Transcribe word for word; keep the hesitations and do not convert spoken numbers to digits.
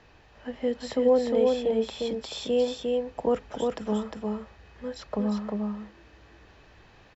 авиационная семьдесят семь корпус два москва